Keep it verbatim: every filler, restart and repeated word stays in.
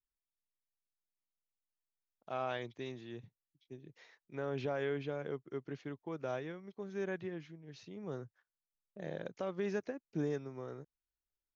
Ah, entendi. Entendi. Não, já eu já eu, eu prefiro codar. E eu me consideraria júnior sim, mano. É, talvez até pleno, mano.